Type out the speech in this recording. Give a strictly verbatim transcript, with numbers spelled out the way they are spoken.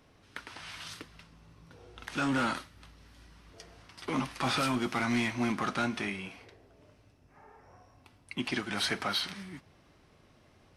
Laura, bueno, pasó algo que para mí es muy importante y, y quiero que lo sepas.